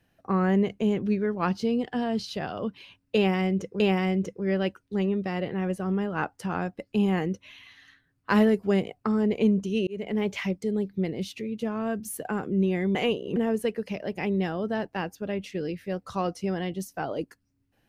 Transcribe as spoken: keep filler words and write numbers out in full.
on and we were watching a show and and we were like laying in bed and I was on my laptop and I like went on Indeed and I typed in like ministry jobs um, near me and I was like, okay, like I know that that's what I truly feel called to, and I just felt like